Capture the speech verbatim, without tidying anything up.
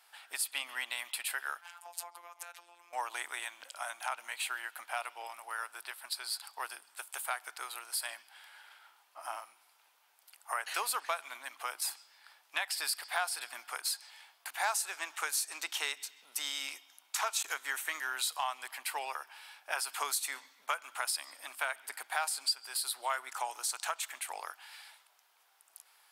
it's being renamed to Trigger. I'll talk about that a little more lately and, and how to make sure you're compatible and aware of the differences or the, the, the fact that those are the same. Um, all right, those are button inputs. Next is capacitive inputs. Capacitive inputs indicate the touch of your fingers on the controller as opposed to button pressing. In fact, the capacitance of this is why we call this a touch controller.